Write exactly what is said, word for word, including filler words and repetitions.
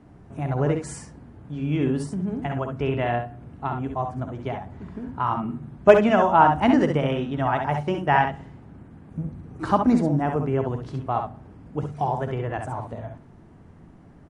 analytics you use mm-hmm. and what data um, you ultimately get. Mm-hmm. um, but, you know, uh, end of the day, you know, I, I think that companies will never be able to keep up with all the data that's out there.